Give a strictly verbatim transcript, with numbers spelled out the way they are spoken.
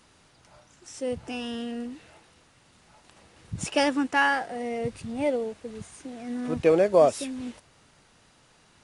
Você tem... Você quer levantar é, dinheiro ou coisa assim? Não... Pro teu negócio. Assim,